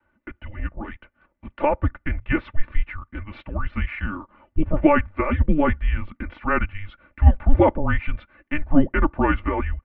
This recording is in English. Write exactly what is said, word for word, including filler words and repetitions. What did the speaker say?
and doing it right. The topic and guests we feature and the stories they share will provide valuable ideas and strategies to improve operations and grow enterprise value